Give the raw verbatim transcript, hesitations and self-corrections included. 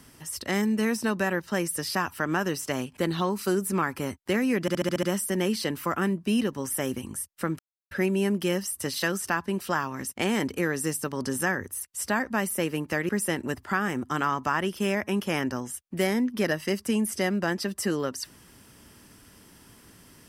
And there's no better place to shop for Mother's Day than Whole Foods Market. They're your de- de- destination for unbeatable savings. From premium gifts to show-stopping flowers and irresistible desserts. Start by saving thirty percent with Prime on all body care and candles. Then get a fifteen-stem bunch of tulips